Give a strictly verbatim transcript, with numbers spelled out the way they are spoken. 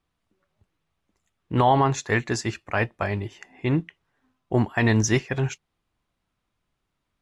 Norman stellte sich breitbeinig hin, um einen sicheren